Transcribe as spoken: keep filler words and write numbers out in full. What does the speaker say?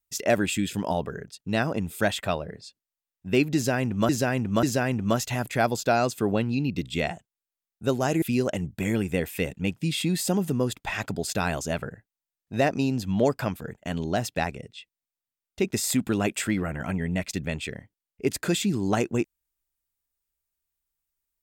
ever shoes from Allbirds, now in fresh colors. They've designed designed designed must-have travel styles for when you need to jet. The lighter feel and barely there fit make these shoes some of the most packable styles ever. That means more comfort and less baggage. Take the super light Tree Runner on your next adventure. Its cushy, lightweight